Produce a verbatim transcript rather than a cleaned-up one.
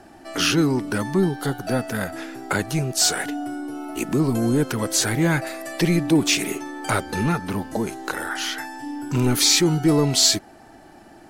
Жил да был когда-то один царь, и было у этого царя три дочери, одна другой краше. На всем белом свете